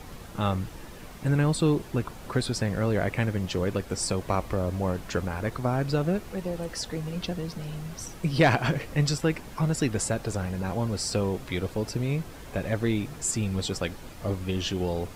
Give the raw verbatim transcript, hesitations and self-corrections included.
Um, and then I also, like Chris was saying earlier, I kind of enjoyed like the soap opera, more dramatic vibes of it. Where they're like screaming each other's names. Yeah, and just like, honestly, the set design in that one was so beautiful to me that every scene was just like a visual